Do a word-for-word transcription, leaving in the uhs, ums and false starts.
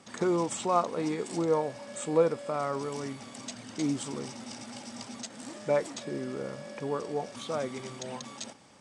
cools slightly, it will solidify really easily back to, uh, to where it won't sag anymore.